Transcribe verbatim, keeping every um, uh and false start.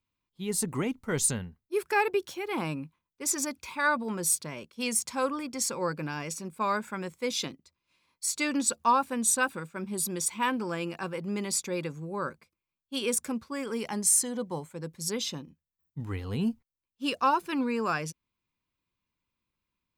He is a great person. You've got to be kidding. This is a terrible mistake. He is totally disorganized and far from efficient. Students often suffer from his mishandling of administrative work. He is completely unsuitable for the position. Really? He often realizes